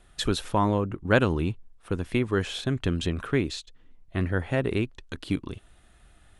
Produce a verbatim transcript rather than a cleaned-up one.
This was followed readily, for the feverish symptoms increased, and her head ached acutely.